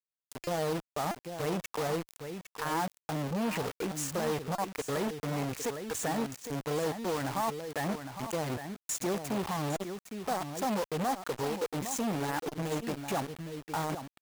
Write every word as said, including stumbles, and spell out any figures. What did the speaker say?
Gay, but wage grade as unusually slow markedly from nearly six percent to below four point five percent. Again, still too high, but somewhat remarkable that we've seen that with no big jump. Um,